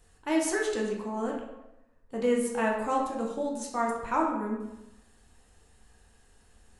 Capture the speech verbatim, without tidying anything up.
I have searched, as you call it. That is, I have crawled through the hold as far as the powder room.